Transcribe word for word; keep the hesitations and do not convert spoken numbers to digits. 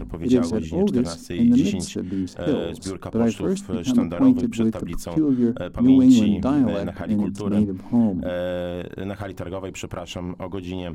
powiedziały o godzinie czternastej dziesięć zbiórka pocztów sztandarowych przed tablicą pamięci na hali kultury, na hali targowej, przepraszam, o godzinie